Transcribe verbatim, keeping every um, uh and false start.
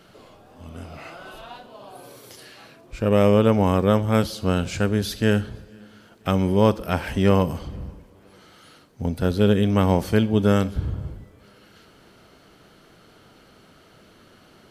شب اول محرم هست و شبی است که اموات احیا منتظر این محافل بودن